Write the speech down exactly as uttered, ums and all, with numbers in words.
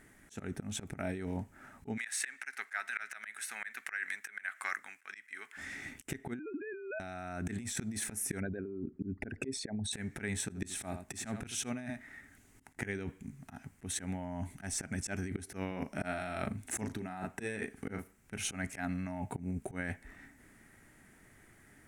Di solito non saprei, o, o mi è sempre toccato in realtà, ma in questo momento probabilmente me ne accorgo un po' di più, che è quello della, dell'insoddisfazione, del, del perché siamo sempre insoddisfatti. Siamo persone, credo possiamo esserne certi di questo, eh, fortunate, persone che hanno comunque